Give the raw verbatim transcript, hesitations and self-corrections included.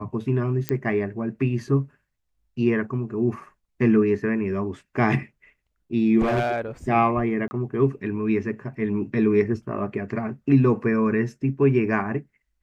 cocinando y se caía algo al piso y era como que, uff, él lo hubiese venido a buscar. Y iba, lo Claro, sí. buscaba y era como que, uff, él me hubiese, ca- él, él hubiese estado aquí atrás. Y lo peor es tipo llegar